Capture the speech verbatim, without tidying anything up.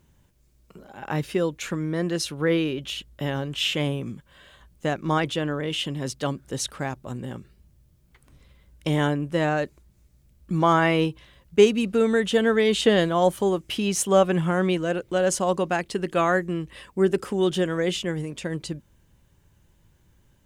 I feel tremendous rage and shame that my generation has dumped this crap on them. And that my baby boomer generation, all full of peace, love, and harmony, let, let us all go back to the garden, we're the cool generation, everything turned to